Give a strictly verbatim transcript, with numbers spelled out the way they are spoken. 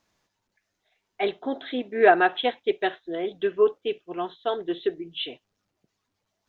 Elle contribue à ma fierté personnelle de voter pour l'ensemble de ce budget.